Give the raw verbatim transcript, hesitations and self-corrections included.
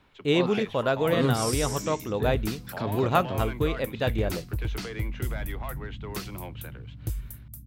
এই বুলি সদাগৰে নাৱৰীয়াহঁতক লগাই দি বুঢ়াক ভালকৈ এপিটা দিয়ালে।